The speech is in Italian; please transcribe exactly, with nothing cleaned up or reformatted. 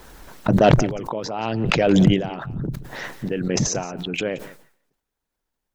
a darti qualcosa anche al di là del messaggio, cioè